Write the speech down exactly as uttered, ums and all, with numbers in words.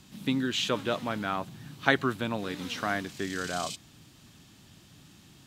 fingers shoved up my mouth, hyperventilating, trying to figure it out.